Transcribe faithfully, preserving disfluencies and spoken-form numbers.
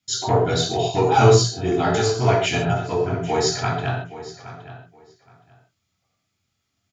This corpus will ho- host the largest collection of open voice content.